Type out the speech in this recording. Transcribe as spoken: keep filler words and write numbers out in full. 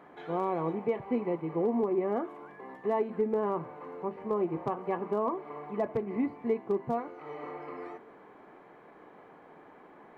Voilà, en liberté, il a des gros moyens. Là, il démarre. Franchement, il n'est pas regardant. Il appelle juste les copains.